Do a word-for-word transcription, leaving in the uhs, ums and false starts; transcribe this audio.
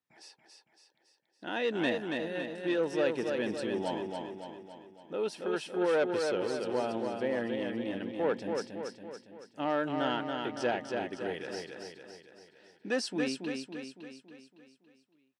I admit, it feels like it's been too long. Those first four episodes, while varying in importance, are not exactly the greatest. This week,